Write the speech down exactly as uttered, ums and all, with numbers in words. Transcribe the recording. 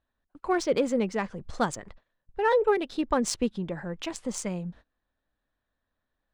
Of course, it isn't exactly pleasant, but I'm going to keep on speaking to her just the same.